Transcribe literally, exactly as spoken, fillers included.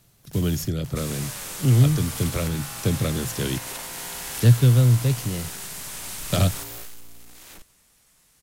Spomeň si na prameň. Mm-hmm. A ten, ten prameň, ten prameň ste vy. Ďakujem veľmi pekne. Aha.